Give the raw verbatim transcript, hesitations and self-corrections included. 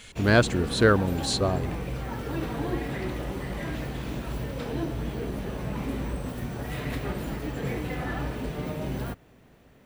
The master of ceremonies sighed.